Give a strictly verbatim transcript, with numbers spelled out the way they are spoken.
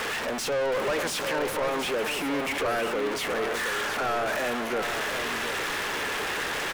And so at Lancaster County Farms, you have huge driveways, right? Uh, and the